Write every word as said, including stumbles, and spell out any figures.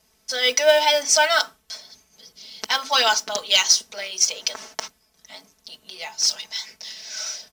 So go ahead and sign up. And before you ask about, yes, Blade's taken. And yeah, sorry man.